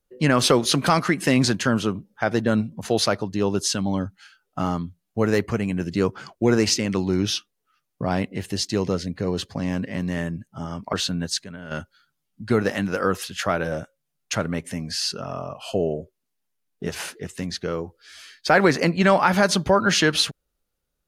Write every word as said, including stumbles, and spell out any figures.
you know, so some concrete things in terms of, have they done a full cycle deal that's similar? Um, what are they putting into the deal? What do they stand to lose, right? If this deal doesn't go as planned, and then um, arson that's going to go to the end of the earth to try to try to make things uh, whole if if things go sideways. And, you know, I've had some partnerships